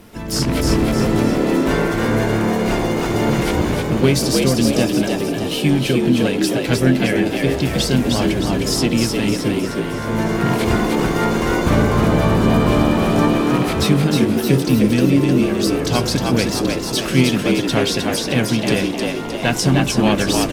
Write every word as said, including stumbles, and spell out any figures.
The waste is stored indefinitely in huge open lakes that cover an area fifty percent larger than the city of Vancouver. two hundred fifty million liters of toxic waste is created by the tar sands every day. That's how much water